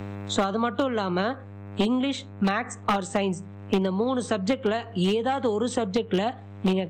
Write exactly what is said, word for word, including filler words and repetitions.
so அது மட்டும் இல்லாமல் இங்கிலீஷ், மேக்ஸ் ஆர் சயின்ஸ் இந்த மூணு சப்ஜெக்டில் ஏதாவது ஒரு சப்ஜெக்டில் நீங்கள்